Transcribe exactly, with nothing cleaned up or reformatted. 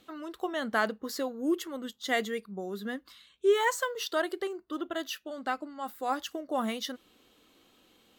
É muito comentado por ser o último do Chadwick Boseman, e essa é uma história que tem tudo para despontar como uma forte concorrente